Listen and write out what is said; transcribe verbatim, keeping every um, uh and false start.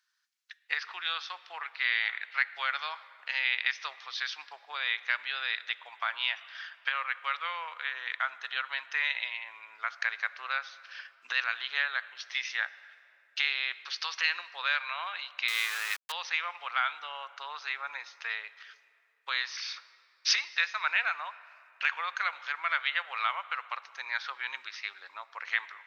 Es curioso porque recuerdo, eh, esto pues es un poco de cambio de, de compañía, pero recuerdo eh, anteriormente en las caricaturas de la Liga de la Justicia que pues todos tenían un poder, ¿no? Y que todos se iban volando, todos se iban, este, pues sí, de esa manera, ¿no? Recuerdo que la Mujer Maravilla volaba, pero aparte tenía su avión invisible, ¿no? Por ejemplo.